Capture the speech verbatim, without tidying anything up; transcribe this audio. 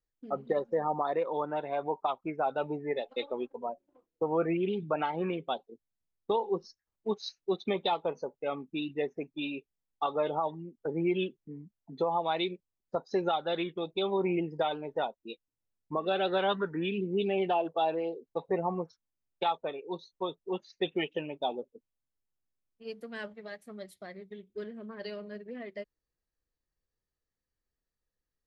अब हम्म। जैसे हमारे ओनर है वो काफी ज्यादा बिजी रहते हैं कभी कभार, तो वो रील बना ही नहीं पाते। तो उस उस उसमें क्या कर सकते हैं हम कि जैसे कि अगर हम रील, जो हमारी सबसे ज्यादा रीच होती है वो रील्स डालने से आती है, मगर अगर हम रील ही नहीं डाल पा रहे तो फिर हम उस क्या करें, उस उस, उस सिचुएशन में क्या कर सकते ये तो मैं आपकी बात समझ पा रही हूँ, बिल्कुल हमारे ओनर भी हर टाइम